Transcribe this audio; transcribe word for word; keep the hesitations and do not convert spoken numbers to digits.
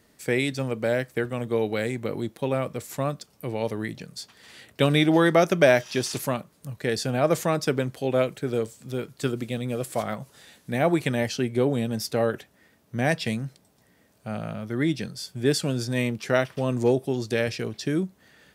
fades on the back, they're going to go away, but we pull out the front of all the regions. Don't need to worry about the back, just the front. Okay, so now the fronts have been pulled out to the, the to the beginning of the file. Now we can actually go in and start matching uh, the regions. This one's named track one vocals dash oh two.